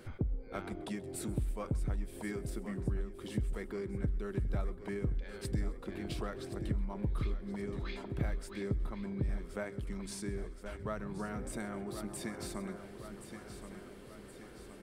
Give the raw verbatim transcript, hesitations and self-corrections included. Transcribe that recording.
I could give two fucks how you feel to be real, cause you faker than a thirty dollar bill. Still cooking tracks like your mama cooked meal. Pack still coming in vacuum sealed. Riding around town with some tents on the